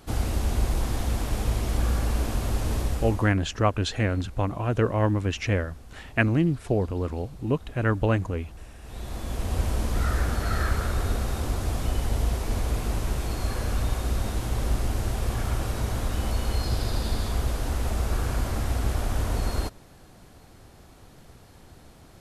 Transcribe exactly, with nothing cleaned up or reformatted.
Old Grannis dropped his hands upon either arm of his chair, and leaning forward a little, looked at her blankly.